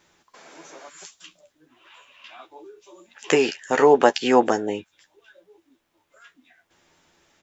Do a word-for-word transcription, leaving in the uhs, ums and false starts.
ты робот ебаный